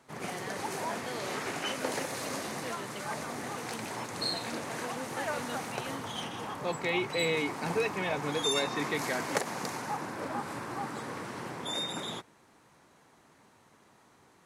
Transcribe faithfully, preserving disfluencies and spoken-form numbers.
Ok, eh, antes de que me la cuente te voy a decir que Katy